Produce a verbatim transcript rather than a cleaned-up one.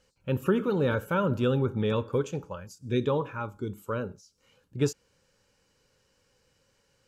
And frequently I've found dealing with male coaching clients, they don't have good friends because